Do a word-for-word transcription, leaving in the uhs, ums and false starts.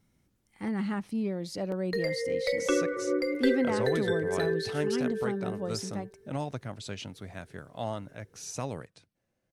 and a half years at a radio station. Six. Even As afterwards, I was trying to find my voice. In fact, and all the conversations we have here on Accelerate.